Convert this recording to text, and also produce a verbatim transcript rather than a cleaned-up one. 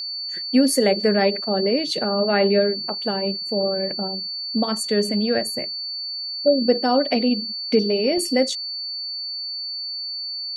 you select the right college uh, while you're applying for uh, masters in U S A. So without any delays, let's